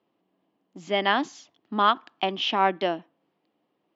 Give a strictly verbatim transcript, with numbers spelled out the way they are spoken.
Zenas, Marc and Sharde